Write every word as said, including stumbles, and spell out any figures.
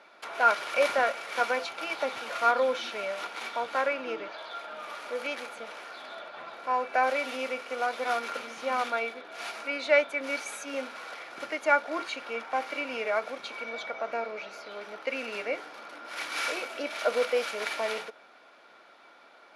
Так, это кабачки такие хорошие. Полторы лиры. Вы видите? Полторы лиры килограмм, друзья мои. Приезжайте в Мерсин. Вот эти огурчики по три лиры. Огурчики немножко подороже сегодня. три лиры. И, и вот эти вот помидоры.